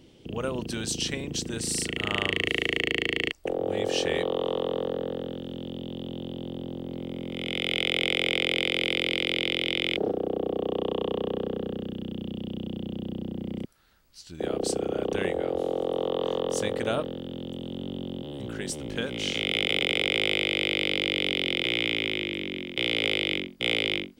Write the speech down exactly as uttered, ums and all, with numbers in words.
what I will do is change this um, wave shape. Let's do the opposite of that. There you go. Sync it up. Increase the pitch.